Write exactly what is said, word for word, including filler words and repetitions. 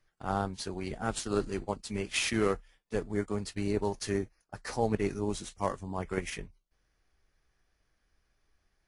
Um, so we absolutely want to make sure that we're going to be able to accommodate those as part of a migration.